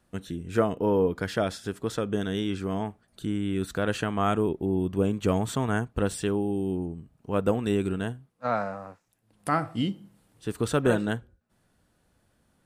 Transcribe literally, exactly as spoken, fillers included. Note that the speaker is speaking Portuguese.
Aqui, João, ô, Cachaça, você ficou sabendo aí, João, que os caras chamaram o Dwayne Johnson, né, pra ser o, o Adão Negro, né? Ah, tá, e? Você ficou sabendo, né?